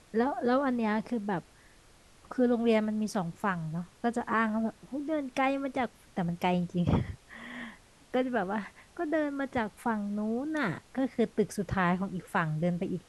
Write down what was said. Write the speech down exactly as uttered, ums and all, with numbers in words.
แล้วแล้วอันเนี้ยคือแบบคือโรงเรียนมันมีสองฝั่งเนาะก็จะอ้างว่าแบบโหเดินไกลมาจากแต่มันไกลจริงๆก็จะแบบว่าก็เดินมาจากฝั่งนู้นน่ะก็คือตึกสุดท้ายของอีกฝั่งเดินไปอีก